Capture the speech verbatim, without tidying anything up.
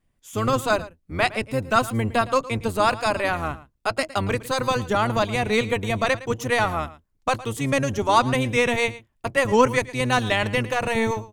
ਸੁਣੋ ਸਰ, ਮੈਂ ਇੱਥੇ ਦਸ ਮਿੰਟਾਂ ਤੋਂ ਇੰਤਜ਼ਾਰ ਕਰ ਰਿਹਾ ਹਾਂ ਅਤੇ ਅੰਮ੍ਰਿਤਸਰ ਵੱਲ ਜਾਣ ਵਾਲੀਆਂ ਰੇਲ ਗੱਡੀਆਂ ਬਾਰੇ ਪੁੱਛ ਰਿਹਾ ਹਾਂ, ਪਰ ਤੁਸੀਂ ਮੈਨੂੰ ਜਵਾਬ ਨਹੀਂ ਦੇ ਰਹੇ ਅਤੇ ਹੋਰ ਵਿਅਕਤੀਆਂ ਨਾਲ ਲੈਣ ਦੇਣ ਕਰ ਰਹੇ ਹੋ।